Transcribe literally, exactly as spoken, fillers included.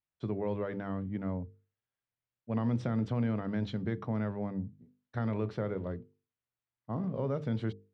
to the world right now. You know, when I'm in San Antonio and I mention Bitcoin, everyone kind of looks at it like, huh? Oh, that's interesting.